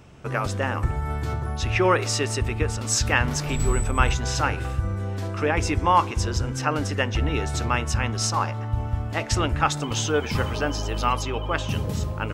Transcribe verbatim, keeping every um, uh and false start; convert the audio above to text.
goes down. Security certificates and scans keep your information safe. Creative marketers and talented engineers to maintain the site. Excellent customer service representatives answer your questions, and